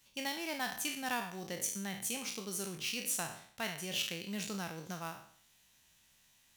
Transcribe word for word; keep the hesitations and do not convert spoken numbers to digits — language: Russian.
и намерена активно работать над тем, чтобы заручиться поддержкой международного